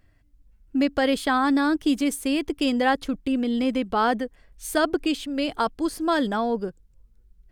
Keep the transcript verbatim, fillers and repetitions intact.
में परेशान आं की जे सेह्त केंदरा छुट्टी मिलने दे बाद सब किश में आपूं सम्हालना होग।